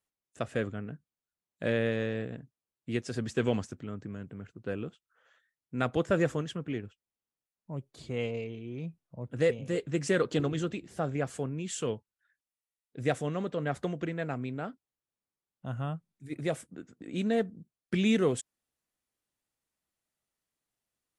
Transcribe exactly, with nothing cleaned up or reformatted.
θα φεύγανε, ε, γιατί σας εμπιστευόμαστε πλέον ότι μένετε μέχρι το τέλος, να πω ότι θα διαφωνήσουμε πλήρως. Οκ. Okay, okay. Δεν δε, δε ξέρω και νομίζω ότι θα διαφωνήσω. Διαφωνώ με τον εαυτό μου πριν ένα μήνα. Uh-huh. Δια, είναι πλήρως